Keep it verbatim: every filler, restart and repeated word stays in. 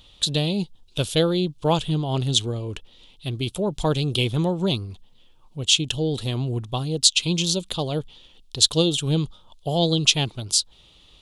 Next day the fairy brought him on his road, and before parting gave him a ring, which she told him would by its changes of color disclose to him all enchantments.